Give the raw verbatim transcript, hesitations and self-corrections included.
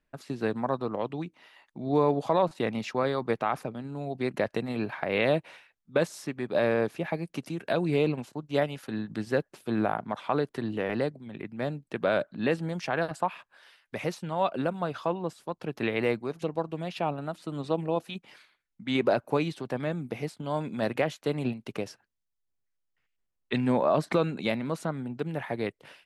نفسي زي المرض العضوي و- وخلاص يعني شوية وبيتعافى منه وبيرجع تاني للحياة. بس بيبقى في حاجات كتير قوي هي اللي المفروض يعني في ال- بالذات في الع- مرحلة العلاج من الإدمان بتبقى لازم يمشي عليها صح، بحيث ان هو لما يخلص فترة العلاج ويفضل برضه ماشي على نفس النظام اللي هو فيه بيبقى كويس وتمام، بحيث ان هو ما يرجعش تاني للانتكاسة. انه اصلا يعني مثلا من ضمن الحاجات